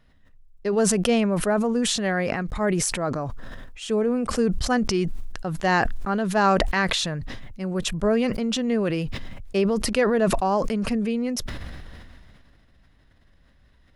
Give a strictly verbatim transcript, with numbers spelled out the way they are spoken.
It was a game of revolutionary and party struggle, sure to include plenty of that unavowed action in which brilliant ingenuity, able to get rid of all inconvenience,